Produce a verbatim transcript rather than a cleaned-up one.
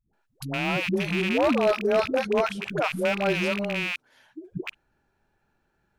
Ah, entendi. Eu, eu até gosto de café, mas eu não.